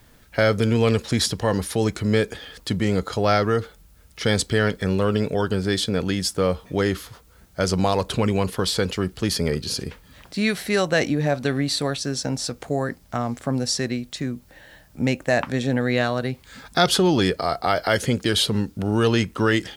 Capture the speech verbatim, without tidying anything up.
have the New London Police Department fully commit to being a collaborative, transparent, and learning organization that leads the way f- as a model twenty-first century policing agency. Do you feel that you have the resources and support um, from the city to make that vision a reality? Absolutely. I, I think there's some really great